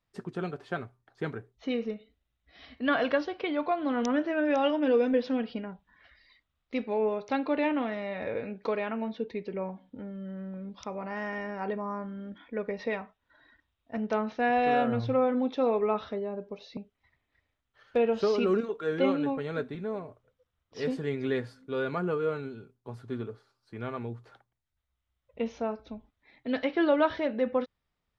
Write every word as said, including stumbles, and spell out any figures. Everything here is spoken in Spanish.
Es escucharlo en castellano, siempre. Sí, sí. No, el caso es que yo cuando normalmente me veo algo me lo veo en versión original. Tipo, está en coreano, eh, en coreano con subtítulos, mm, japonés, alemán, lo que sea. Entonces no Claro. suelo ver mucho doblaje ya de por sí. Pero Yo lo si único que veo en tengo español que... latino es Sí, el inglés. Lo demás lo veo en- con subtítulos. Si no, no me gusta. exacto. No, es que el doblaje de por